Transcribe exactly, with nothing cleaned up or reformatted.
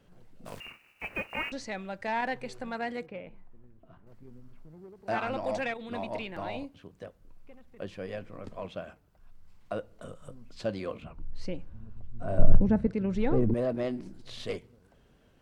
No. Què us sembla? Que ara aquesta medalla què? Ara ah, no, la posareu en una no, vitrina, no, oi? No, escolteu, això ja és una cosa uh, uh, seriosa. Sí. Uh, us ha fet il·lusió? Primerament, sí.